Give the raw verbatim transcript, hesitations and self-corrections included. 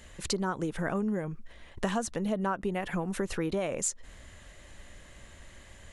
did not leave her own room. The husband had not been at home for three days.